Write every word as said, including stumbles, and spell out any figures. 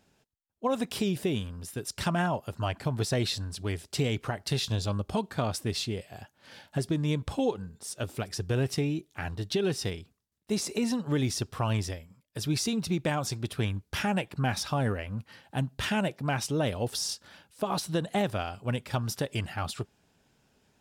One of the key themes that's come out of my conversations with T A practitioners on the podcast this year has been the importance of flexibility and agility. This isn't really surprising, as we seem to be bouncing between panic mass hiring and panic mass layoffs faster than ever when it comes to in-house recruitment.